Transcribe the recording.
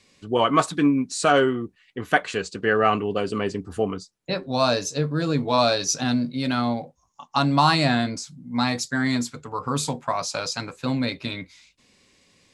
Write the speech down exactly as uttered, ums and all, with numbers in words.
Well, it must have been so infectious to be around all those amazing performers. It was. It really was. And, you know, on my end, my experience with the rehearsal process and the filmmaking,